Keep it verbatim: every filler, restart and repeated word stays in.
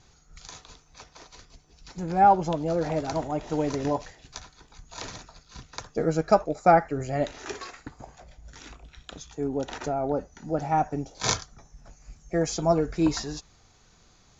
The valves, on the other hand, I don't like the way they look. There's a couple factors in it as to what uh, what what happened. Here's some other pieces.